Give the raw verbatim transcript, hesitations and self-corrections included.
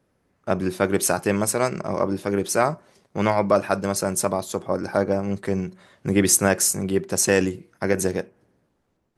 قبل الفجر بساعتين مثلا او قبل الفجر بساعة، ونقعد بقى لحد مثلا سبعة الصبح ولا حاجة. ممكن نجيب سناكس، نجيب تسالي، حاجات زي كده.